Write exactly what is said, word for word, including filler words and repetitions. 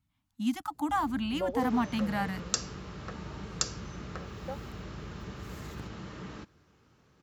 இதுக்கு கூட அவர் லீவு தர மாட்டேங்கிறாரு.